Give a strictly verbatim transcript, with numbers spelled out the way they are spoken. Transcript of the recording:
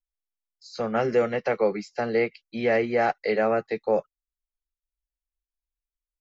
Zonalde honetako biztanleek ia-ia erabateko